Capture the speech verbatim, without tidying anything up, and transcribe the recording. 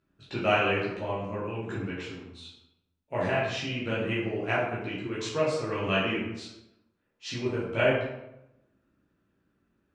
to dilate upon her own convictions, or had she been able adequately to express their own ideas, she would have begged